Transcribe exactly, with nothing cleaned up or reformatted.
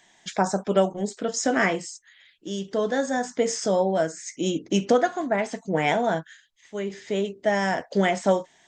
gente passa por alguns profissionais. E todas as pessoas, e, e toda a conversa com ela foi feita com essa outra